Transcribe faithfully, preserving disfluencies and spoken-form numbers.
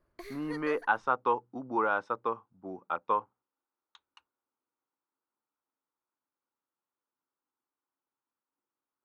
N'ime asatọ ugboro asatọ bụ atọ.